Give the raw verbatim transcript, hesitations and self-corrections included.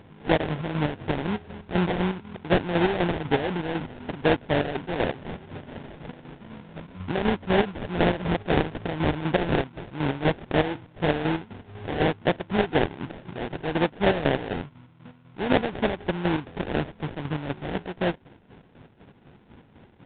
get a homework done. And then what Maria and I did was go play outdoors. Many kids might have to spend mom and dad. You know, let's go play uh, at the playground. Let's go to the play area. We never set up the mood for us for something like that because